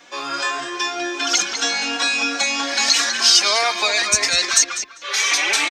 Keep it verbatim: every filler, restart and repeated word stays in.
Your words could